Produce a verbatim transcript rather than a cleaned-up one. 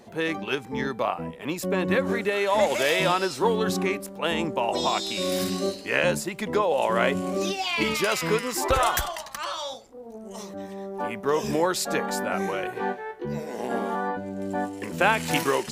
Pig lived nearby, and he spent every day all day on his roller skates playing ball hockey. Yes, he could go all right. He just couldn't stop. He broke more sticks that way. In fact, he broke